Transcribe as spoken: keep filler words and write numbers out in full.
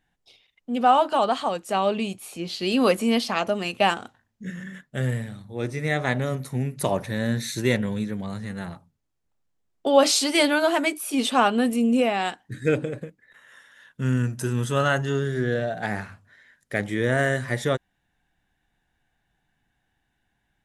你把我搞得好焦虑，其实因为我今天啥都没干。哎呀，我今天反正从早晨十点钟一直忙到现在了。我十点钟都还没起床呢，今天。嗯，怎么说呢？就是哎呀，感觉还是要。